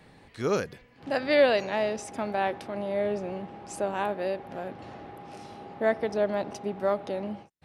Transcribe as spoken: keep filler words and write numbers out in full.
Good. That'd be really nice to come back twenty years and still have it, but records are meant to be broken.